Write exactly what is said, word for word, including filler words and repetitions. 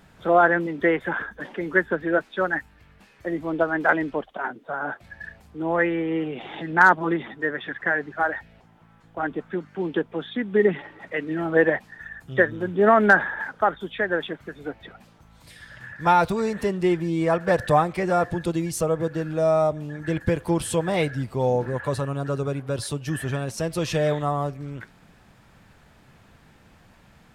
trovare un'intesa, perché in questa situazione è di fondamentale importanza. Noi, il Napoli deve cercare di fare quanti più punti possibili e di non avere, cioè, mm. di non far succedere certe situazioni. Ma tu intendevi, Alberto, anche dal punto di vista proprio del, del percorso medico, qualcosa non è andato per il verso giusto, cioè nel senso c'è una...